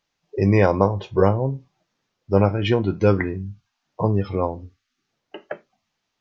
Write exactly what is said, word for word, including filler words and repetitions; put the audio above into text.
est né à Mount Brown, dans la région de Dublin, en Irlande.